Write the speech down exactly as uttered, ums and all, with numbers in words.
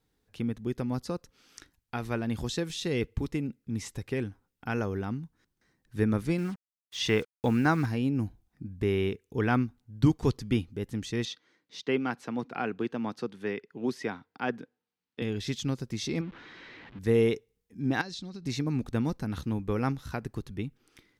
הקים את ברית המועצות, אבל אני חושב שפוטין מסתכל על העולם ומבין שאומנם היינו בעולם דו-קוטבי, בעצם שיש שתי מעצמות על ברית המועצות ורוסיה עד ראשית שנות ה-תשעים, ומאז שנות ה-תשעים המוקדמות אנחנו בעולם חד-קוטבי,